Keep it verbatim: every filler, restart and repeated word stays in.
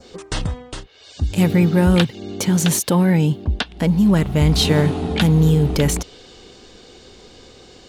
Every road tells a story, a new adventure, a new destination.